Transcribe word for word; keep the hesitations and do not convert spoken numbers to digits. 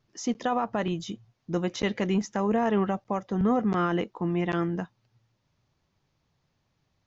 Si trova a Parigi, dove cerca di instaurare un rapporto normale con Miranda.